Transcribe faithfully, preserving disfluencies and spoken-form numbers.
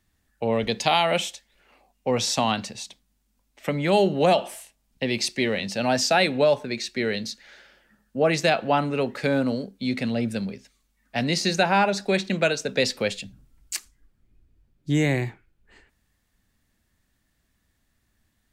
or a guitarist or a scientist. From your wealth of experience, and I say wealth of experience, what is that one little kernel you can leave them with? And this is the hardest question, but it's the best question. Yeah.